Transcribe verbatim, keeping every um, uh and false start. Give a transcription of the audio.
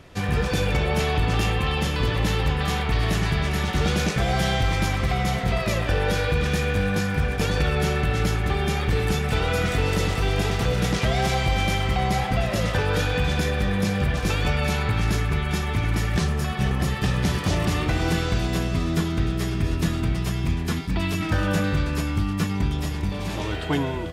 Twin